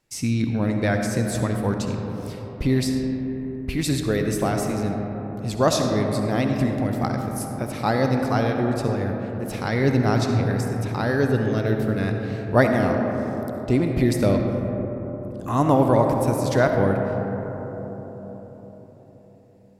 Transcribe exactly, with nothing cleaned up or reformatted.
See running back since twenty fourteen. Pierce Pierce's grade this last season, his rushing grade was ninety-three point five. That's, that's higher than Clyde Edwards-Helaire. That's higher than Najee Harris. That's higher than Leonard Fournette. Right now, Dameon Pierce, though, on the overall consensus draft board,